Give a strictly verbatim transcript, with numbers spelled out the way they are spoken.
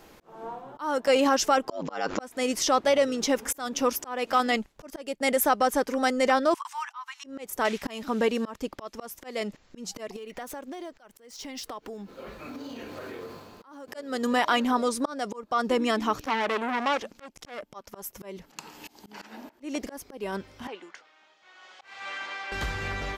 ԱՀԿ-ի հաշվարկով վարակվածներից շատերը մինչև քսանչորս տարեկան են։ Փորձագետները սա բացատրում են նրանով, որ ավելի մեծ տարիքային խմբերի մարդիկ պատվաստվել են, մինչդեռ երիտասարդները կարծես չեն շտապում։ ԱՀԿ-ն մնում է այն համոզմանը, որ պանդեմիան հաղթահարելու համար պետք է պատվաստվել։ Լիլիթ Գասպարյան, Հայլուր։